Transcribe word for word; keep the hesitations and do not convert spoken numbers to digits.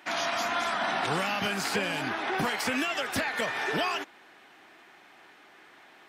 Robinson breaks another tackle. One.